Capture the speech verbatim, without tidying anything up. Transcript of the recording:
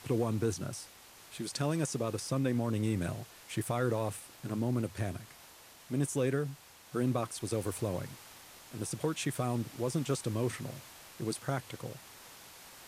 Capital One Business. She was telling us about a Sunday morning email she fired off in a moment of panic. Minutes later, her inbox was overflowing, and the support she found wasn't just emotional, it was practical.